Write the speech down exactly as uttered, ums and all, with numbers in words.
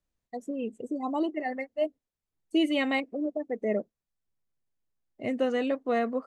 Así dice, se llama literalmente, sí, se llama Eje Cafetero. Entonces lo puedes buscar.